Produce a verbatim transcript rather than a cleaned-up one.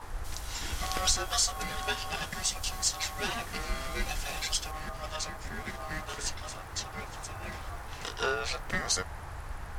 Je pense